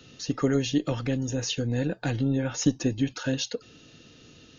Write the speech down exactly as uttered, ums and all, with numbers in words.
psychologie organisationnelle à l'université d'Utrecht.